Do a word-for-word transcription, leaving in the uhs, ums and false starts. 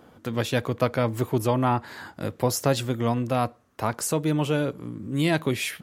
To właśnie jako taka wychudzona postać wygląda tak sobie, może nie jakoś